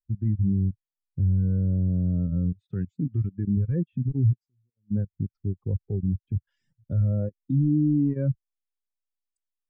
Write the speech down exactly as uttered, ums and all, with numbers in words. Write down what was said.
дивні е- сторічні, дуже дивні речі, другий сезон Netflix виклав повністю. Е- і